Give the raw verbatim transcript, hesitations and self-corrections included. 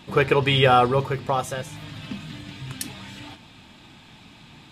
Quick, it'll be a real quick process.